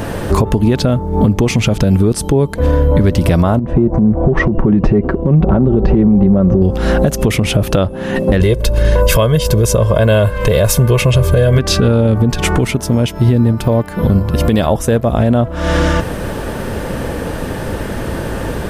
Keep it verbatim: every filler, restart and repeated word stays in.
Kooperierter und Burschenschafter in Würzburg über die Germanenfeten, Hochschulpolitik und andere Themen, die man so als Burschenschafter erlebt. Ich freue mich, du bist auch einer der ersten Burschenschafter ja mit äh, Vintage Bursche zum Beispiel hier in dem Talk und ich bin ja auch selber einer.